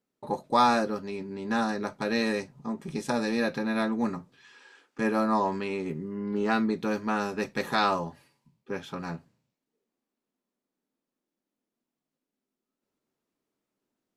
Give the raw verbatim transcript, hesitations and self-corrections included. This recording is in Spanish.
pocos cuadros ni, ni nada en las paredes, aunque quizás debiera tener alguno. Pero no, mi, mi ámbito es más despejado, personal.